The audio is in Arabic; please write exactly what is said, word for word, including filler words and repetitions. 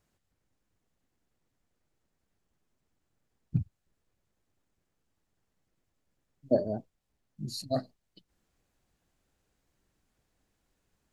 آه، بالظبط.